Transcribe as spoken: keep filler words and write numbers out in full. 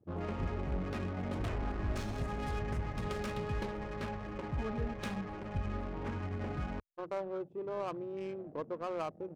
হয়েছিল আমি গতকাল রাতে